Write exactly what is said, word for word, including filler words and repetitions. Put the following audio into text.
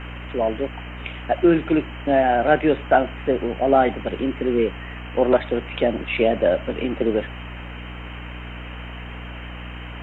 sualdık. Özgürlük radyo stansiyası alaydı bir interview orlaştırıp diken şeyde bir interview